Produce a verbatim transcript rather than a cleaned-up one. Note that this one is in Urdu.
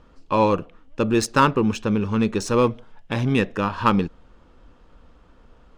اور طبرستان پر مشتمل ہونے کے سبب اہمیت کا حامل